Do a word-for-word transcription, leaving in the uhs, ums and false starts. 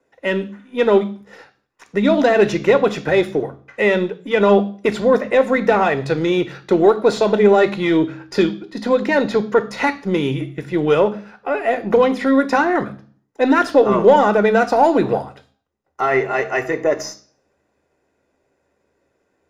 And, you know, the old adage, you get what you pay for. And, you know, it's worth every dime to me to work with somebody like you to, to again, to protect me, if you will, uh, going through retirement. And that's what we um, want. I mean, that's all we want. I, I, I think that's